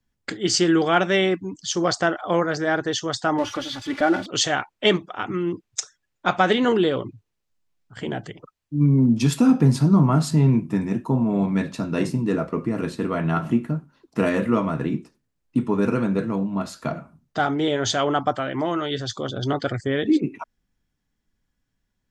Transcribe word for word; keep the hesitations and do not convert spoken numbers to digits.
Y si en lugar de subastar obras de arte, subastamos cosas africanas, o sea, em- am- apadrina un león, imagínate. Mm, Yo estaba pensando más en tener como merchandising de la propia reserva en África, traerlo a Madrid y poder revenderlo aún más caro. También, o sea, una pata de mono y esas cosas, ¿no te refieres? Sí,